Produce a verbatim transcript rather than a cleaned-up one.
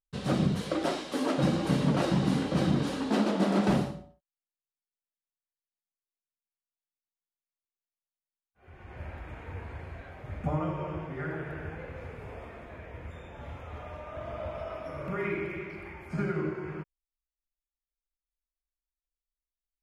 Opponent here. Three, two.